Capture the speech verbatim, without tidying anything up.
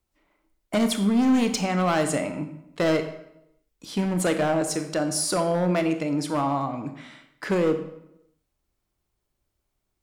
And it's really tantalizing that humans like us who've done so many things wrong could